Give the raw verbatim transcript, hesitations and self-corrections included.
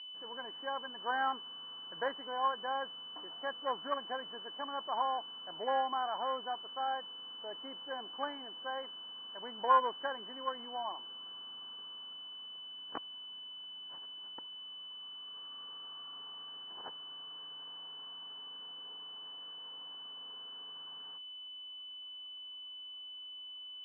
So we're going to shove in the ground, and basically all it does is catch those drilling cuttings as they're coming up the hole and blow them out of hose out the side, so it keeps them clean and safe, and we can blow those cuttings anywhere you want them.